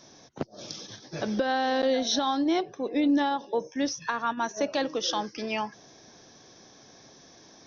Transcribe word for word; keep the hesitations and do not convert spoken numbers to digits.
Ben, j'en ai pour une heure au plus à ramasser quelques champignons.